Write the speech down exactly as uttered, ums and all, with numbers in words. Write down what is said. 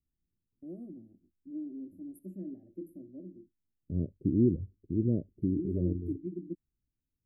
اه وال خمستاشر اللي على كتفك برضه. اه تقيلة تقيلة تقيلة تقيلة، وبتديك